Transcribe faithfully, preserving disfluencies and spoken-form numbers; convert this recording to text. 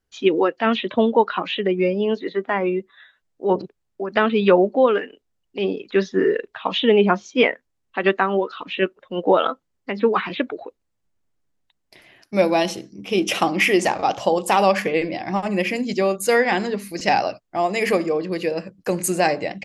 起我当时通过考试的原因，只是在于我我当时游过了那就是考试的那条线，他就当我考试通过了，但是我还是不会。没有关系，你可以尝试一下，把头扎到水里面，然后你的身体就自然而然的就浮起来了，然后那个时候游就会觉得更自在一点，